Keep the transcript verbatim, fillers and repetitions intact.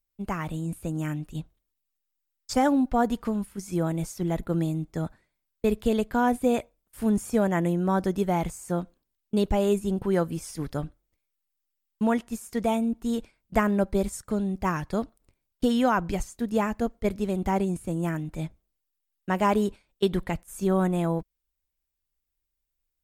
diventare insegnanti. C'è un po' di confusione sull'argomento perché le cose funzionano in modo diverso nei paesi in cui ho vissuto. Molti studenti danno per scontato che io abbia studiato per diventare insegnante, magari educazione o